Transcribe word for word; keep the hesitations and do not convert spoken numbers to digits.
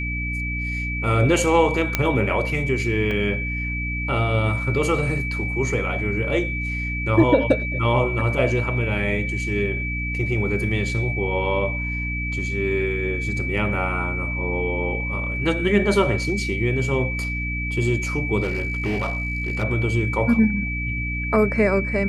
呃，那时候跟朋友们聊天，就是呃，很多时候都在吐苦水吧，就是哎，然后然后然后带着他们来，就是听听我在这边生活，就是是怎么样的啊，然后呃，那那因为那时候很新奇，因为那时候就是出国的人不多吧，对，大部分都是高考。嗯，OK OK，